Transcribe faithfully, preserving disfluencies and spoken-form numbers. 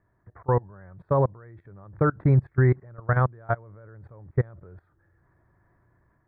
program, celebration on thirteenth Street and around the Iowa Veterans Home campus.